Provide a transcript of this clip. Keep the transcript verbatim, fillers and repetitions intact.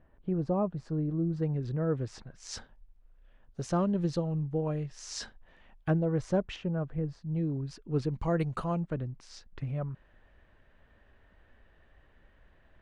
He was obviously losing his nervousness. The sound of his own voice and the reception of his news was imparting confidence to him.